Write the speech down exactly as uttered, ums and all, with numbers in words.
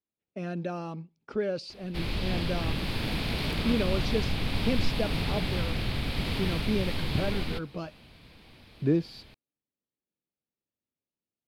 and um, Chris, and and um, you know, it's just him stepping out there, you know, being a competitor. But this